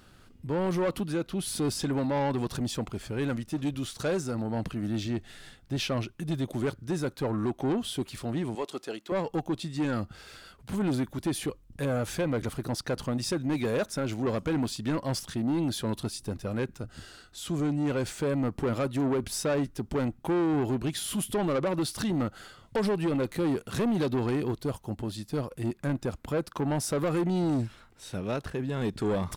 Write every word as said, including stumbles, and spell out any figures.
Bonjour à toutes et à tous, c'est le moment de votre émission préférée, l'invité du douze treize, un moment privilégié d'échanges et de découvertes des acteurs locaux, ceux qui font vivre votre territoire au quotidien. Vous pouvez nous écouter sur R F M avec la fréquence quatre-vingt-dix-sept mégahertz, hein, je vous le rappelle, mais aussi bien en streaming sur notre site internet souvenir f m point radio website point co, rubrique sous-ton dans la barre de stream. Aujourd'hui on accueille Rémi Ladoré, auteur, compositeur et interprète. Comment ça va Rémi ? Ça va très bien, et toi ?